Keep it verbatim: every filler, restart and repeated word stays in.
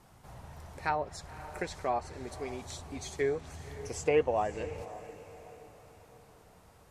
pallets crisscross in between each each two to stabilize it.